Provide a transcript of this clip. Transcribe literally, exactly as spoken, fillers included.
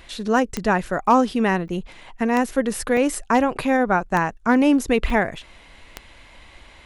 should like to die for all humanity, and as for disgrace, I don't care about that. Our names may perish.